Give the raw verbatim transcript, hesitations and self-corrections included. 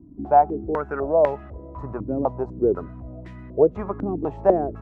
back and forth in a row to develop this rhythm. Once you've accomplished that,